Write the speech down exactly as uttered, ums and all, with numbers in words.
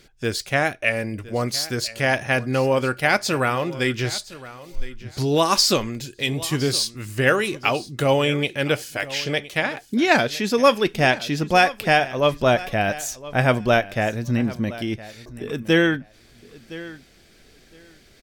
this cat, and this once cat, this cat had no other cats around, no they, just around they just blossomed into this very outgoing very and affectionate cat. Yeah, she's a lovely cat. Yeah, she's, she's a black cat. cat. I love black, black cats. I, love I have a black cat. His name is Mickey. They're they're